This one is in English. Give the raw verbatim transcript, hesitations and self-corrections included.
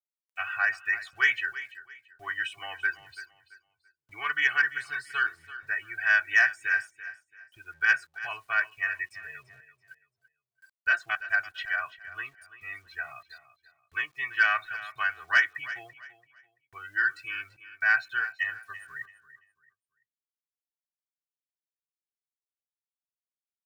A high-stakes wager for your small business. You want to be one hundred percent certain that you have the access to the best qualified candidates available. That's why you have to check out LinkedIn Jobs. LinkedIn Jobs helps find the right people for your team faster and for free.